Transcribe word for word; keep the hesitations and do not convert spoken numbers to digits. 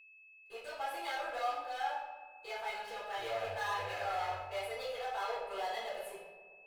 itu pasti ngaruh dong ke ya financial plan yeah, kita yeah. gitu loh. Biasanya kita tahu bulanan dapat